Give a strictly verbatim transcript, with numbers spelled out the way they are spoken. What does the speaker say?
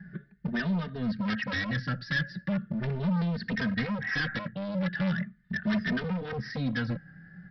We all love those March Madness upsets, but we love those because they don't happen all the time. Like the number one seed doesn't